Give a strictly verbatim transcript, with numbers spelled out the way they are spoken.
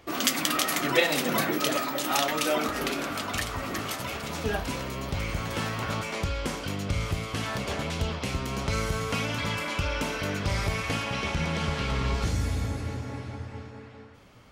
You're banning them. Uh, we'll go to...